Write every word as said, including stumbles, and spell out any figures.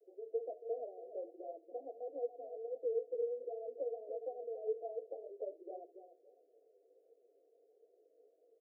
जिसे सपने हराम कर दिया। मोहम्मद हसन ने तेज तरीन जान से वाले का हमारे पास काम कर दिया।